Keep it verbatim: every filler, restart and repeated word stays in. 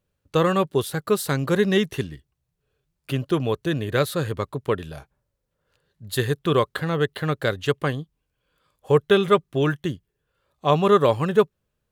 ତରଣ ପୋଷାକ ସାଙ୍ଗରେ ନେଇଥିଲି, କିନ୍ତୁ ମୋତେ ନିରାଶ ହେବାକୁ ପଡ଼ିଲା, ଯେହେତୁ ରକ୍ଷଣାବେକ୍ଷଣ କାର୍ଯ୍ୟ ପାଇଁ ହୋଟେଲର ପୁଲ୍‌ଟି ଆମର ରହଣିର